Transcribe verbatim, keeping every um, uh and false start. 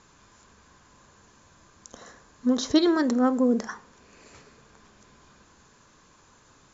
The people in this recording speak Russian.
мультфильмы два года